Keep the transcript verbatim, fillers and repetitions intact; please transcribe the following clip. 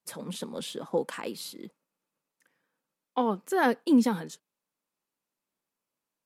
从什么时候开始？哦，这印象很